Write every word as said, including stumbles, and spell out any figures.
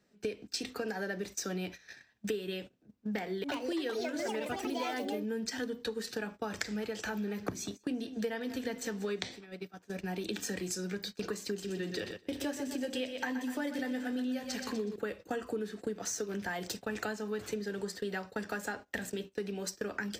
circondata da persone vere, belle. E poi io non so, mi ero fatta l'idea che non c'era tutto questo rapporto, ma in realtà non è così. Quindi veramente grazie a voi perché mi avete fatto tornare il sorriso, soprattutto in questi ultimi due giorni, perché ho sentito che al di fuori della mia famiglia c'è comunque qualcuno su cui posso contare, che qualcosa forse mi sono costruita o qualcosa trasmetto e dimostro anche